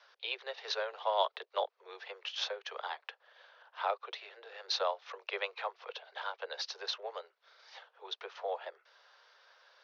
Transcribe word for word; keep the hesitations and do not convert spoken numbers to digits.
Even if his own heart did not move him so to act, how could he hinder himself from giving comfort and happiness to this woman who was before him?